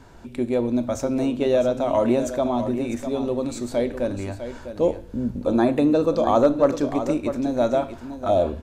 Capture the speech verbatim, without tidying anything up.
क्योंकि अब उन्हें पसंद नहीं किया जा रहा था, ऑडियंस कम आती थी, इसलिए उन लोगों ने सुसाइड कर लिया। तो नाइटिंगेल को तो आदत पड़ चुकी थी इतने ज़्यादा